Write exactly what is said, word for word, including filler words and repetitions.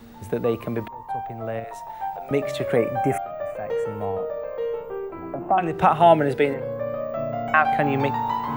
is that they can be built up in layers and mixed to create different effects and more. And finally, Pat Harmon has been, how can you mix